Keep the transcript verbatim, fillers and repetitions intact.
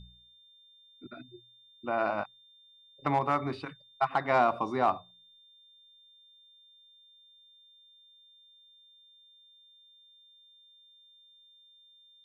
لا لا، ده موضوع ابن الشركة ده حاجة فظيعة.